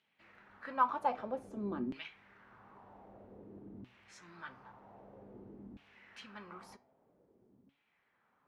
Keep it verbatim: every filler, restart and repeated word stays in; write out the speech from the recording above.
คือน้องเข้าใจคำว่าสมันไหมสมันที่มันรู้สึก